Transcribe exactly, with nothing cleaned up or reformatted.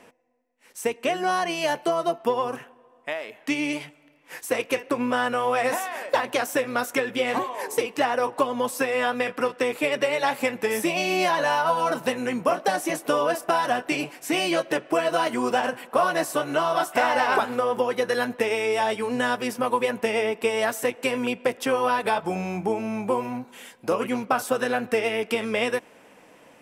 Sé que lo haría todo por hey. ti. Sé que tu mano es hey. la que hace más que el bien. oh. Sí, claro, como sea, me protege de la gente. Sí, a la orden, no importa si esto es para ti. Si yo te puedo ayudar, con eso no bastará. hey. Cuando voy adelante hay un abismo agobiante que hace que mi pecho haga boom, boom, boom. Doy un paso adelante que me... De